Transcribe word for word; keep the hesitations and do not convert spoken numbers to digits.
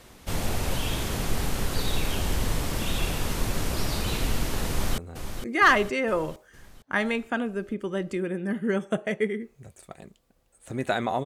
Yeah, I do. I make fun of the people that do it in their real life. That's fine. Samita, I'm